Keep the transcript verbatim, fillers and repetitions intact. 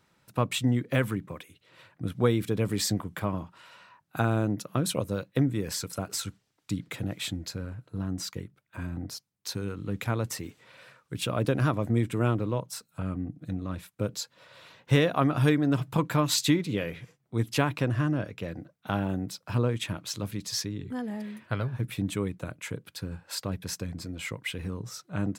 the pub. She knew everybody, was waved at every single car. And I was rather envious of that sort of deep connection to landscape and to locality, which I don't have. I've moved around a lot um, in life. But here I'm at home in the podcast studio with Jack and Hannah again. And hello, chaps. Lovely to see you. Hello. Hello. Hope you enjoyed that trip to Stiper Stones in the Shropshire Hills. And